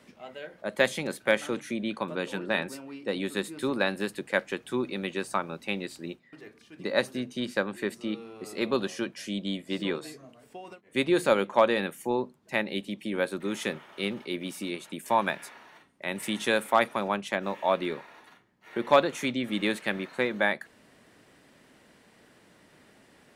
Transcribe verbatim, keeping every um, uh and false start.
Attaching a special three D conversion lens that uses two lenses to capture two images simultaneously, the S D T seven fifty is able to shoot three D videos. Videos are recorded in a full ten eighty p resolution in A V C H D format and feature five point one channel audio. Recorded three D videos can be played back